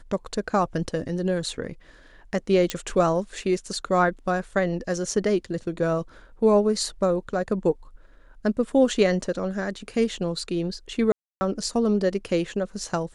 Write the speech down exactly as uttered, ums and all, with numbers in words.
Doctor Carpenter in the nursery. At the age of twelve, she is described by a friend as a sedate little girl who always spoke like a book, and before she entered on her educational schemes, she wrote down a solemn dedication of herself